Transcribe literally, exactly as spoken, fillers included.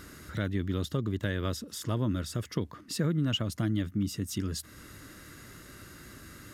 Радіо Білосток вітає вас Славомир Савчук. Сьогодні наша остання в місяці листопад.